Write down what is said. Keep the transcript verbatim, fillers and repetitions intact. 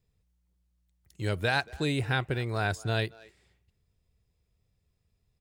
You have that plea happening last night.